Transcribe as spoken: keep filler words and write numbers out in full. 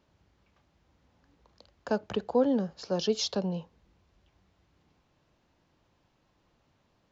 как прикольно сложить штаны